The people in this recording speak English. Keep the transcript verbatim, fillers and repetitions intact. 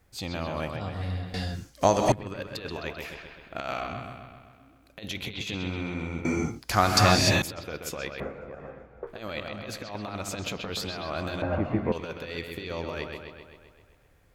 You know, like all the people that did like um, education content and stuff that's like, anyway, it's called non-essential personnel, and then a few people that they feel like